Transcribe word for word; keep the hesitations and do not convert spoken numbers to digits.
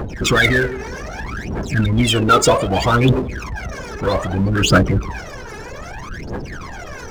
It's right here. And then these are nuts off of behind. They're off of the motorcycle.